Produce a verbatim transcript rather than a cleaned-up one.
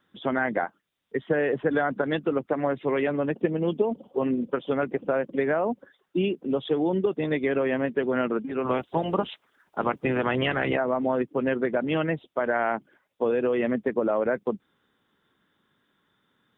personas acá. Ese, ese levantamiento lo estamos desarrollando en este minuto con personal que está desplegado, y lo segundo tiene que ver obviamente con el retiro de los escombros. A partir de mañana ya vamos a disponer de camiones para poder obviamente colaborar con